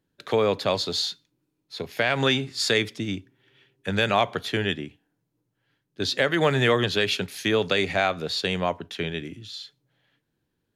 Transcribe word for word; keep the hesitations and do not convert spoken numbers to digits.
Coyle tells us, so family, safety, and then opportunity. Does everyone in the organization feel they have the same opportunities?